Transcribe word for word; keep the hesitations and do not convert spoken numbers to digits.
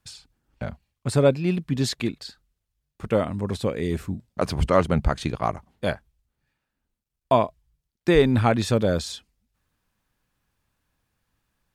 Ja. Og så er der et lille bitte skilt på døren, hvor der står A F U. Altså på størrelse med en pakke cigaretter. Ja. Og derinde har de så deres